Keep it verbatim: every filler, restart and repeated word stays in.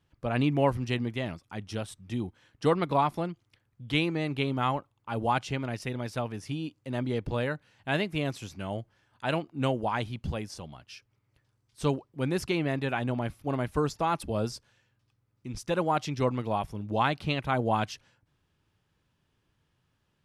But I need more from Jaden McDaniels. I just do. Jordan McLaughlin, game in, game out, I watch him and I say to myself, is he an N B A player? And I think the answer is no. I don't know why he plays so much. So when this game ended, I know my one of my first thoughts was, instead of watching Jordan McLaughlin, why can't I watch